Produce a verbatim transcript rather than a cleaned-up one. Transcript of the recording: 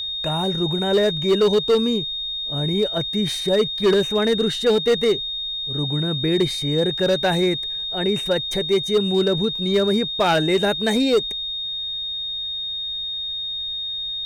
काल रुग्णालयात गेलो होतो मी आणि अतिशय किळसवाणे दृश्य होते ते. रुग्ण बेड शेअर करत आहेत आणि स्वच्छतेचे मूलभूत नियमही पाळले जात नाहीयेत.